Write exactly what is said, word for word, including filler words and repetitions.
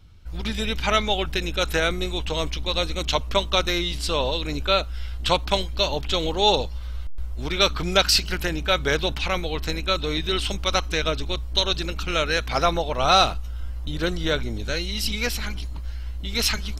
우리들이 팔아먹을 테니까 대한민국 종합주가가 지금 저평가되어 있어. 그러니까 저평가 업종으로 우리가 급락시킬 테니까 매도 팔아먹을 테니까 너희들 손바닥 대가지고 떨어지는 칼날에 받아먹어라. 이런 이야기입니다. 이게 사기, 이게 사기,